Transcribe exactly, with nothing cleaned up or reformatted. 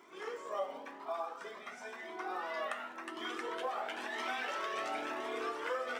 From uh, T B C, uh, User Price.